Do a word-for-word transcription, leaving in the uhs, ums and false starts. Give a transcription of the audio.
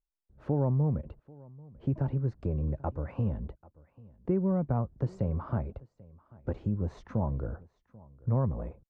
For a moment, he thought he was gaining the upper hand. They were about the same height, but he was stronger. Normally,